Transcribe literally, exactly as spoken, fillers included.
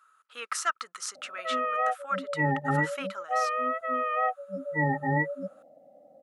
He accepted the situation with the fortitude of a fatalist.